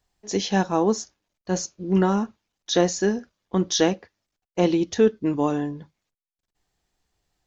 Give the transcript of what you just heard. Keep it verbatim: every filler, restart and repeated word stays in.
sich heraus, dass Una Jesse und Jack Ellie töten wollen.